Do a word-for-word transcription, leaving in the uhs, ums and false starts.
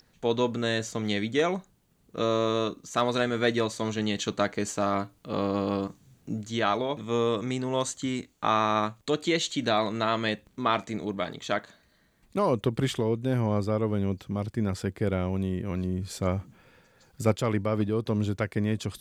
podobné som nevidel. Uh, samozrejme vedel som, že niečo také sa uh, dialo v minulosti a to tiež ti dal námet Martin Urbánik, však? No, to prišlo od neho a zároveň od Martina Sekera. Oni, oni sa začali baviť o tom, že také niečo